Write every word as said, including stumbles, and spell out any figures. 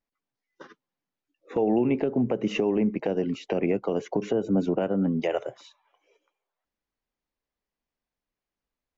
Fou l'única competició olímpica de la història que les curses es mesuraren en iardes.